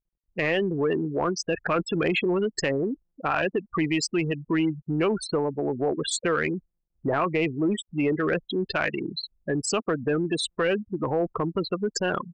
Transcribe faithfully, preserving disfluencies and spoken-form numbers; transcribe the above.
And when once that consummation was attained, I, that previously had breathed no syllable of what was stirring, now gave loose to the interesting tidings, and suffered them to spread through the whole compass of the town.